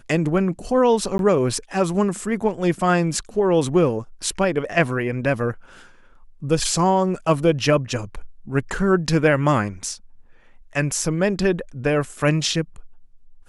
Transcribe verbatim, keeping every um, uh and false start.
and when quarrels arose, as one frequently finds quarrels will, spite of every endeavor, the song of the Jubjub recurred to their minds, and cemented their friendship